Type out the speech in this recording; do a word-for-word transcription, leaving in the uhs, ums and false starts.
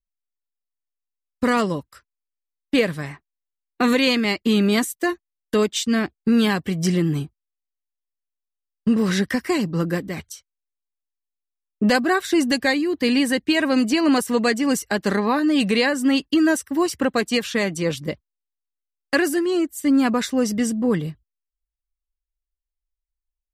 Пролог. Первое. Время и место точно не определены. Боже, какая благодать! Добравшись до каюты, Лиза первым делом освободилась от рваной, грязной и насквозь пропотевшей одежды. Разумеется, не обошлось без боли.